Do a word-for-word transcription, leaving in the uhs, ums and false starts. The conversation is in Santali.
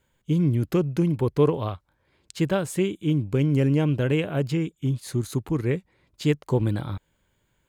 ᱤᱧ ᱧᱩᱛᱟᱹᱛ ᱫᱚᱧ ᱵᱚᱛᱚᱨᱚᱜᱼᱟ ᱪᱮᱫᱟᱜ ᱥᱮ ᱤᱧ ᱵᱟᱹᱧ ᱧᱮᱞᱧᱟᱢ ᱫᱟᱲᱮᱭᱟᱜᱼᱟ ᱡᱮ ᱤᱧ ᱥᱩᱨᱥᱩᱯᱩᱨ ᱨᱮ ᱪᱮᱫ ᱠᱚ ᱢᱮᱱᱟᱜᱼᱟ ᱾